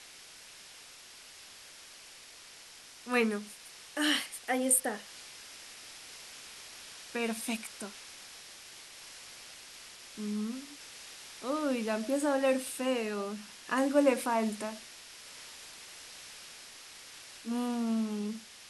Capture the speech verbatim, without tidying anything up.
Bueno, ah, ahí está. Perfecto. Mm. Uy, ya empieza a oler feo. Algo le falta. Mm.